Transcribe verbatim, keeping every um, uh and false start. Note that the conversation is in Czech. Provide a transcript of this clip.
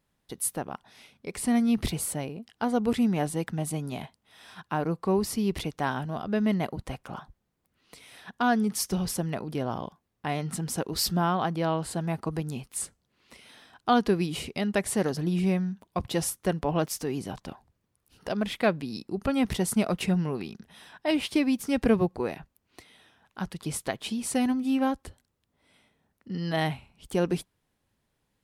Představa, jak se na ní přiseji a zabořím jazyk mezi ně a rukou si ji přitáhnu, aby mi neutekla. Ale nic z toho jsem neudělal a jen jsem se usmál a dělal jsem jakoby nic. Ale to víš, jen tak se rozhlížím, občas ten pohled stojí za to. Ta mrška ví úplně přesně, o čem mluvím a ještě víc mě provokuje. A to ti stačí se jenom dívat? Ne, chtěl bych